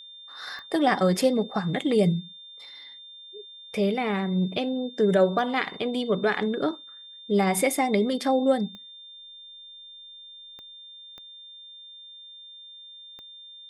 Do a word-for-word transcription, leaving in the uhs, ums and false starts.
tức là ở trên một khoảng đất liền. Thế là em từ đầu Quan Lạn em đi một đoạn nữa là sẽ sang đến Minh Châu luôn.